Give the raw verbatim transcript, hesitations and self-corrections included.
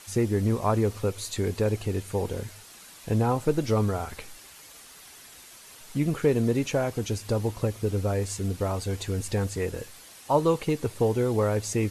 Save your new audio clips to a dedicated folder. And now for the drum rack. You can create a MIDI track or just double-click the device in the browser to instantiate it. I'll locate the folder where I've saved